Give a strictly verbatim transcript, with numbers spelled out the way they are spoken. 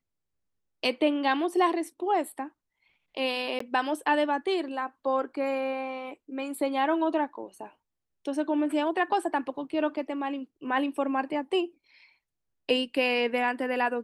eh, tengamos la respuesta, eh, vamos a debatirla porque me enseñaron otra cosa. Entonces, como me enseñaron otra cosa, tampoco quiero que te mal, mal informarte a ti y que delante de la